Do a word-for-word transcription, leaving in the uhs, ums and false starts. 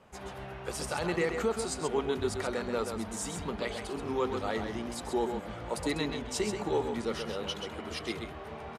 Es ist eine der kürzesten Runden des Kalenders mit sieben Rechts- und nur drei Linkskurven, aus denen die zehn Kurven dieser schnellen Strecke bestehen.